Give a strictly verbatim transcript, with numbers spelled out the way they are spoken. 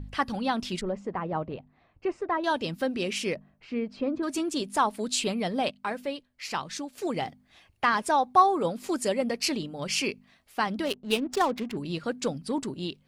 他同样提出了四大要点。这四大要点分别是使全球经济造福全人类而非少数富人，打造包容负责任的治理模式，反对原教旨主义和种族主义，